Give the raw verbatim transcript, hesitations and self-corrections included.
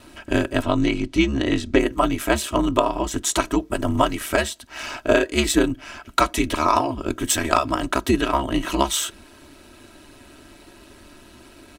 Uh, en van negentien is bij het manifest van het Bauhaus, het start ook met een manifest, uh, is een kathedraal, je kunt zeggen ja, maar een kathedraal in glas.